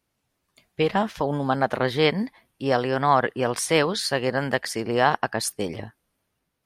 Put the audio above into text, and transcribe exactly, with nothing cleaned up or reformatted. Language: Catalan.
Pere fou nomenat regent i Elionor i els seus s'hagueren d'exiliar a Castella.